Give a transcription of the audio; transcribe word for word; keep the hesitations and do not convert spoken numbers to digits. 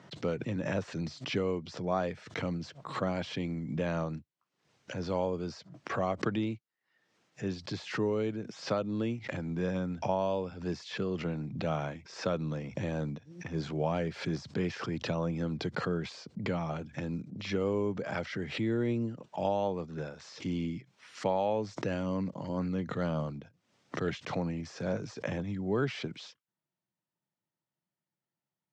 But in essence, Job's life comes crashing down as all of his property is destroyed suddenly, and then all of his children die suddenly, and his wife is basically telling him to curse God. And Job, after hearing all of this, he falls down on the ground, verse twenty says, and he worships.